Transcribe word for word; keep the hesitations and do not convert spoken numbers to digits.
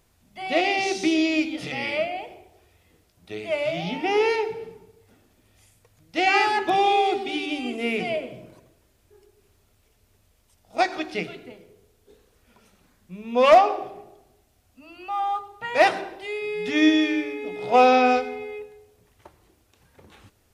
Débiter. Défiler. Débobiner. Recruter. Mot. Mot perdu.